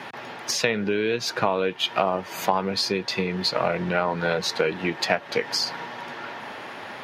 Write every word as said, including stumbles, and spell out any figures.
Saint Louis College of Pharmacy teams are known as the Eutectics.